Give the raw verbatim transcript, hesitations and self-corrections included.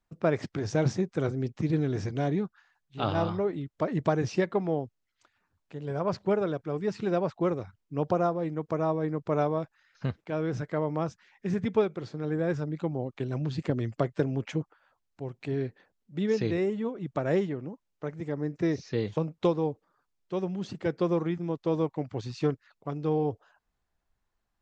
para expresarse, transmitir en el escenario, Ajá. llenarlo y, pa- y parecía como que le dabas cuerda, le aplaudías y le dabas cuerda. No paraba y no paraba y no paraba, y cada vez sacaba más. Ese tipo de personalidades a mí como que en la música me impactan mucho porque viven Sí, de ello y para ello, ¿no? Prácticamente sí, son todo, todo música, todo ritmo, todo composición. Cuando